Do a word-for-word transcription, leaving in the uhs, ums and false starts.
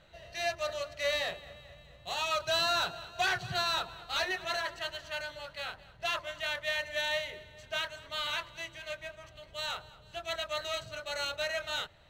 ते Подольské Alda Başsam Ali Karachada Şaramoka Dafınca Benvei Status Ma Akti Cunubi Muştumba Zıbana Balosur beraber ma